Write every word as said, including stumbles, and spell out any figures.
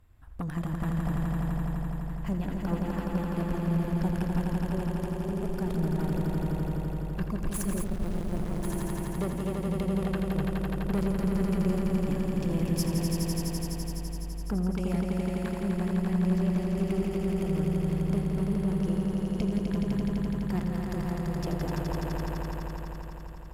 Pengharapan hanya engkau yang dapat mendekat kepadaku karena malu. Aku berseru dan ia mendengar aku dari tempat kediamannya di Yerusalem. Kemudian aku memandangkan diri dan tidur dan bangun lagi dengan aman karena Tuhan menjaga aku.